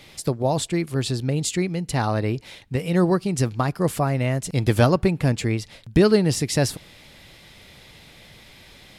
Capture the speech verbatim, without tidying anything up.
It's the Wall Street versus Main Street mentality, the inner workings of microfinance in developing countries, building a successful